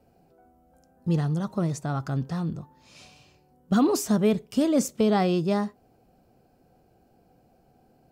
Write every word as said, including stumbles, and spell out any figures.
mirándola cuando estaba cantando. Vamos a ver qué le espera a ella